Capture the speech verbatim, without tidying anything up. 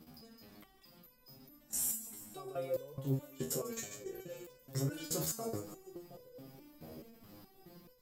Zadaje lotów czy coś. Zależy co wstawiam.